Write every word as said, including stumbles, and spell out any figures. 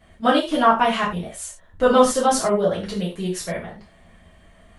Money cannot buy happiness, but most of us are willing to make the experiment.